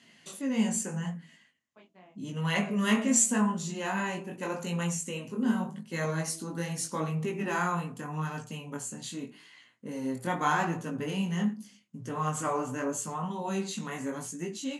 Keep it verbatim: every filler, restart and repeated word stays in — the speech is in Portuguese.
Diferença, né? Pois é. E não é não é questão de: "Ai, porque ela tem mais tempo", não, porque ela estuda em escola integral, então ela tem bastante, eh, trabalho também, né, então as aulas dela são à noite, mas ela se dedica,